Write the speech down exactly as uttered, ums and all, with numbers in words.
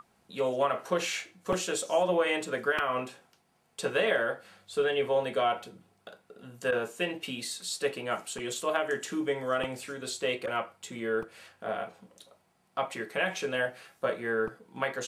you'll want to push push this all the way into the ground to there, so then you've only got the thin piece sticking up. So you'll still have your tubing running through the stake and up to your uh, up to your connection there, but your micro